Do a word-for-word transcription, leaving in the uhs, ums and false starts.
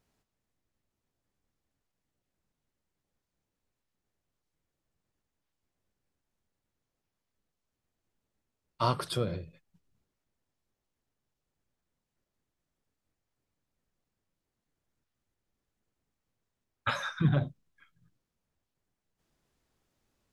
아, 그쵸. 예.